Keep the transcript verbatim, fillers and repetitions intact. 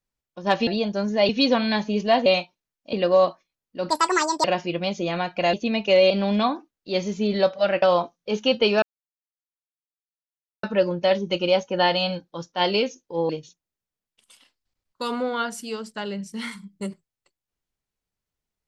O sea, Fiji, entonces ahí Fiji son unas islas que, y luego lo que está como ahí en tierra firme se llama Krabi. Sí me quedé en uno y ese sí lo puedo recordar. Es que te iba a preguntar si te querías quedar en hostales o... ¿Cómo así hostales?